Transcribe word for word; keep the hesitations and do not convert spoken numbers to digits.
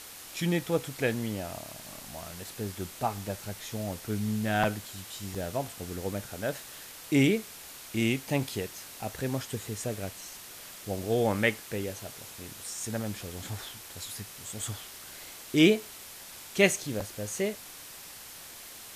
Tu nettoies toute la nuit un, un espèce de parc d'attractions un peu minable qu'ils utilisaient avant, parce qu'on veut le remettre à neuf. Et, et t'inquiète, après moi je te fais ça gratis. Ou en gros, un mec paye à sa place. Mais c'est la même chose, on s'en fout. De toute façon, c'est, on s'en fout. Et qu'est-ce qui va se passer ?